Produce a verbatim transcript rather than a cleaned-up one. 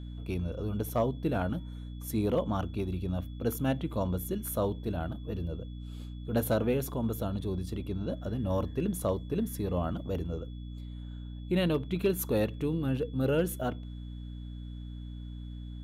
ചെയ്യുന്നത്. അതുകൊണ്ട് സൗത്തിലാണ് zero mark ചെയ്തിരിക്കുന്നത്. പ്രിസ്മാറ്റിക് കോമ്പസിൽ സൗത്തിലാണ് വരുന്നത്. ഇവിടെ സർവേയേഴ്സ് കോമ്പസ് ആണ് ചോദിച്ചിരിക്കുന്നത്. അത് നോർത്തിലും സൗത്തിലും സീറോ ആണ് വരുന്നത്. In an optical square two mirrors R